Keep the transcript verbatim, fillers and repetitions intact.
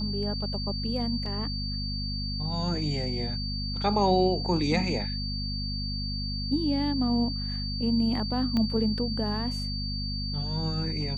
Ambil fotokopian, Kak. Oh, iya iya. Kakak mau kuliah ya? Mhm. Iya, mau ini apa, ngumpulin tugas. Oh, iya